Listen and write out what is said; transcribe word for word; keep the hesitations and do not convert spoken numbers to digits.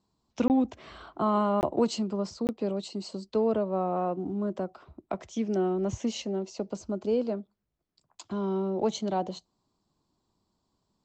труд. А, очень было супер, очень всё здорово. Мы так активно, насыщенно всё посмотрели. А, очень рада, ш